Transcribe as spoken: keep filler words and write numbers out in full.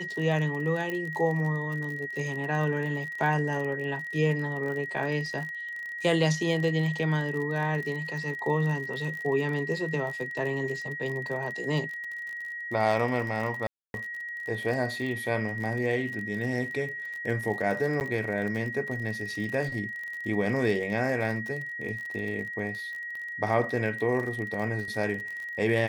estudiar en un lugar incómodo, en donde te genera dolor en la espalda, dolor en las piernas, dolor de cabeza, que al día siguiente tienes que madrugar, tienes que hacer cosas, entonces obviamente eso te va a afectar en el desempeño que vas a tener. Claro, mi hermano, claro. Eso es así, o sea, no es más de ahí. Tú tienes es que enfocarte en lo que realmente pues necesitas y, y bueno, de ahí en adelante, este, pues vas a obtener todos los resultados necesarios. Ey, bien,